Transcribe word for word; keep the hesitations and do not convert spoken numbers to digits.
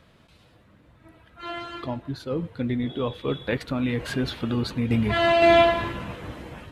CompuServe continued to offer text-only access for those needing it.